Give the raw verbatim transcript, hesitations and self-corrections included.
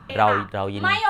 เราเรายิน